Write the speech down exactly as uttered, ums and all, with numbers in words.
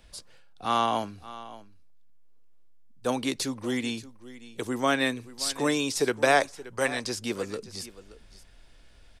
Um, don't get too greedy. If we're running screens to the back, Brendan, just give a look. Just